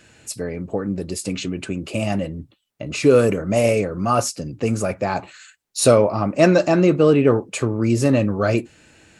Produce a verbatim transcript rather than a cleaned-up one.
It's very important, the distinction between can and and should or may or must and things like that. So um, and the and the ability to to reason and write